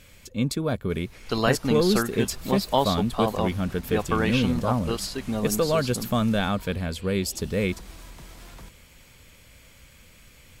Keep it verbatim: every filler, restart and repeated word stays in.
into equity has closed its fifth fund with three hundred fifty million dollars. It's the largest fund the outfit has raised to date.